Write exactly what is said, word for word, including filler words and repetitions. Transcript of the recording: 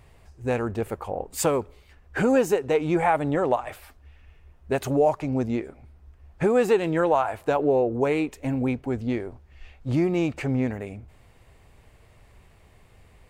that are difficult. So who is it that you have in your life that's walking with you? Who is it in your life that will wait and weep with you? You need community.